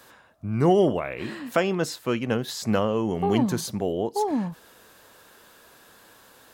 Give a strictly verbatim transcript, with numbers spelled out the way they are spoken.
Norway, famous for, you know, snow and oh. winter sports. Oh.